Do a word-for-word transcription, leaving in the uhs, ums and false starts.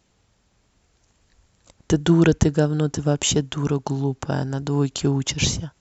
ты дура ты говно ты вообще дура глупая на двойке учишься